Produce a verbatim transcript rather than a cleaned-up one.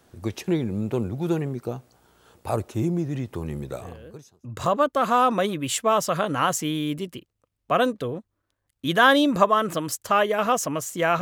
그 천억이 넘는 돈 누구 돈입니까? 바로 개미들이 돈입니다. भवतः मयि विश्वासः नासीदिति, परन्तु इदानीं भवान् संस्थायाः समस्याः